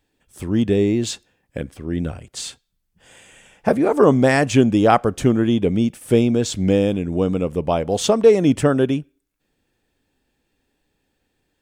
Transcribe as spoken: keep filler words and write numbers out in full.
Three days and three nights. Have you ever imagined the opportunity to meet famous men and women of the Bible someday in eternity?